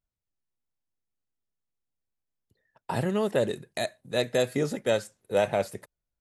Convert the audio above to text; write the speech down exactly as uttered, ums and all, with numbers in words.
I don't know what that is. Eh, That that feels like that's that has to